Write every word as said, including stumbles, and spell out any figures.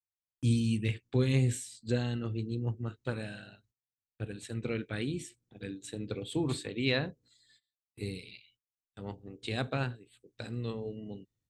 y después ya nos vinimos más para, para el centro del país, para el centro sur sería. Eh, estamos en Chiapas disfrutando un montón.